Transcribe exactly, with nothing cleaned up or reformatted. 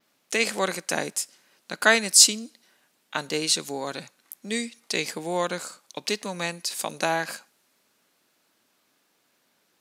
tegenwoordige tijd, dan kan je het zien aan deze woorden. Nu, tegenwoordig, op dit moment, vandaag.